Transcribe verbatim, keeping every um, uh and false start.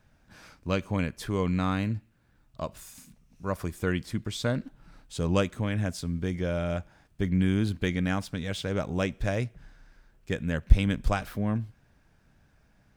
Litecoin at two oh nine, up th- roughly thirty-two percent. So Litecoin had some big uh, big news, big announcement yesterday about LitePay, getting their payment platform.